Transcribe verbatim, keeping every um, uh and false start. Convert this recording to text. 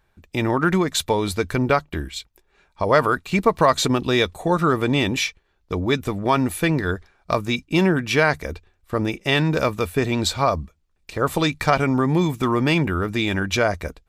in order to expose the conductors. However, keep approximately a quarter of an inch, the width of one finger, of the inner jacket from the end of the fittings hub. Carefully cut and remove the remainder of the inner jacket.